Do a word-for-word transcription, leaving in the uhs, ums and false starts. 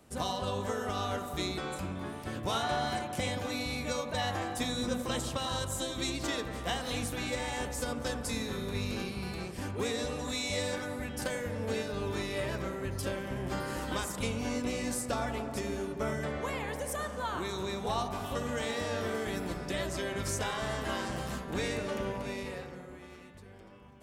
all over our feet. Why can't we go back to the flesh pots of Egypt? At least we had something to eat. Will we ever return? Will we ever return? My skin is starting to burn. Where's the sunblock? Will we walk forever in the desert of Sinai? Will we